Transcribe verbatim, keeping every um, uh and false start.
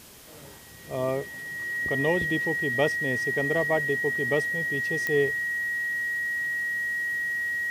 Kannauj depot की बस ने सिकंदराबाद डिपो की बस में पीछे से